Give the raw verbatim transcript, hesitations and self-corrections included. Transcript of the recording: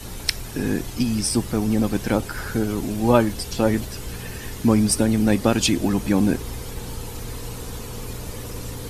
i zupełnie nowy track Wild Child, moim zdaniem najbardziej ulubiony.